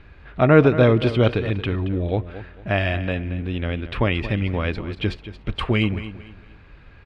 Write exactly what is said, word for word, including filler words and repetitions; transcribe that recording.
I know that they were just about to enter a war, and then, you know, in the twenties, Hemingway's, it was just between